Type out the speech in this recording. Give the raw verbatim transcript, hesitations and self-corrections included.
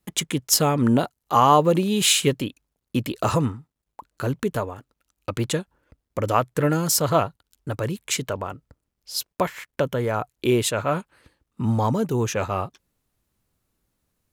चिकित्सां न आवरीष्यति इति अहं कल्पितवान्, अपि च प्रदातृणा सह न परीक्षितवान्। स्पष्टतया एषः मम दोषः।